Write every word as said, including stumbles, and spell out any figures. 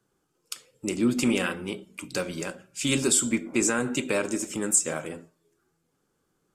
Negli ultimi anni, tuttavia, Field subì pesanti perdite finanziarie.